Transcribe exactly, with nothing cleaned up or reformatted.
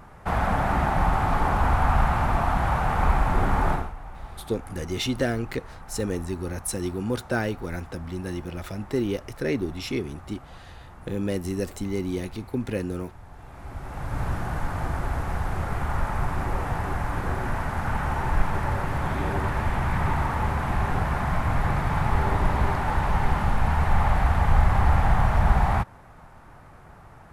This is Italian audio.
Da dieci tank, sei mezzi corazzati con mortai, quaranta blindati per la fanteria e tra i dodici e i venti eh, mezzi d'artiglieria, che comprendono